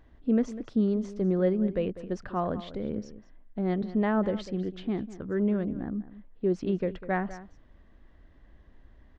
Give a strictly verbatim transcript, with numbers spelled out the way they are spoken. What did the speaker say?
He missed the keen, stimulating debates of his college days, and now there seemed a chance of renewing them. He was eager to grasp.